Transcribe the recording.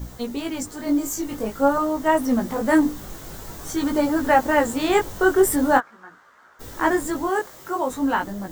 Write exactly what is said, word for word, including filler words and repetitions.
बे रेस्टुरेन्टनि सिबिथायखौ गाज्रि मोनथारदों। सिबिथाय होग्राफ्रा जेबो गोसो होआखैमोन आरो जोबोद गोबाव सम लादोंमोन।